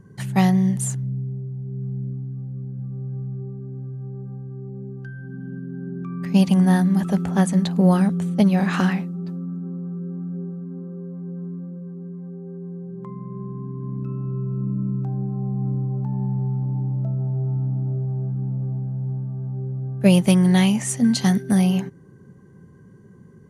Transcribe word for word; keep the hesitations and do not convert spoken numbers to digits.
friends. Greeting them with a pleasant warmth in your heart. Breathing nice and gently,